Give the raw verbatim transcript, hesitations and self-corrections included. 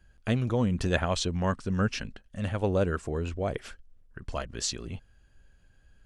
"I am going to the house of Mark the merchant, and have a letter for his wife," replied Vasily.